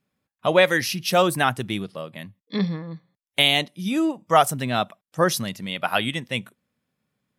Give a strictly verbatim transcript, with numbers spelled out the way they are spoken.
However, she chose not to be with Logan. Mm-hmm. And you brought something up personally to me about how you didn't think